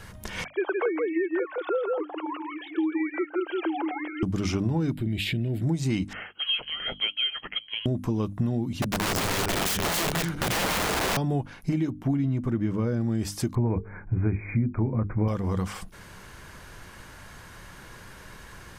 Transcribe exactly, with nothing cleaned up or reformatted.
Изображено и помещено в музей. Полотну едва раму или пуленепробиваемое стекло, защиту от варваров.